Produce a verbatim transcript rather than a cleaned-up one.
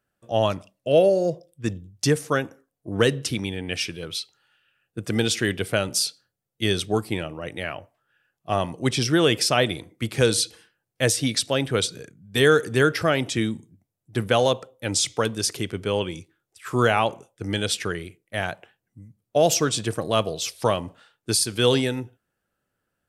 on all the different red teaming initiatives that the Ministry of Defense is working on right now, um, which is really exciting because, as he explained to us, they're they're trying to develop and spread this capability throughout the ministry at all sorts of different levels, from the civilian